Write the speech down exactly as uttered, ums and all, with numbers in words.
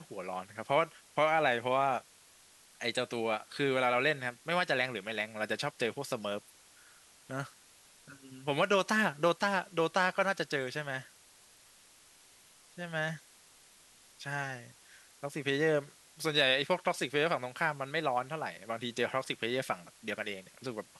หัวร้อนครับเพราะว่าเพราะอะไรเพราะว่าไอ้เจ้าตัวคือเวลาเราเล่นนะครับไม่ว่าจะแรงหรือไม่แรงเราจะชอบเจอพวกสเมิร์ฟนะอืมผมว่าโดตาโดตาโดตาก็น่าจะเจอใช่ไหมใช่ไหมใช่ท็อกซิกเพลเยอร์ส่วนใหญ่ไอ้พวกท็อกซิกเพลเยอร์ฝั่งตรงข้ามมันไม่ร้อนเท่าไหร่บางทีเจอท็อกซิกเพลเยอร์ฝั่งเดียวกันเองเนี่ยรู้สึกแบบ